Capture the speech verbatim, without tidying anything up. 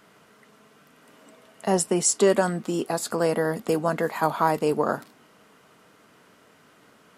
As they stood on the escalator, they wondered how high they were.